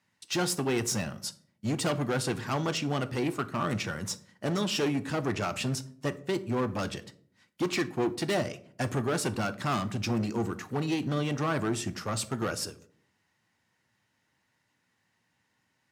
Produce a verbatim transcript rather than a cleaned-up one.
Just the way it sounds. You tell Progressive how much you want to pay for car insurance, and they'll show you coverage options that fit your budget. Get your quote today at Progressive dot com to join the over twenty-eight million drivers who trust Progressive.